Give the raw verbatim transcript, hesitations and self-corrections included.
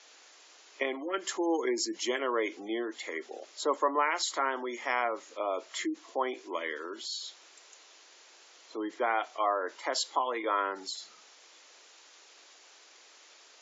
And one tool is the generate near table. So from last time we have uh, two point layers. So we've got our test polygons